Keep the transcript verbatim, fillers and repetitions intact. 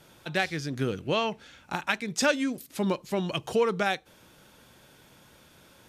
Dak isn't good. Well, I, I can tell you from a, from a quarterback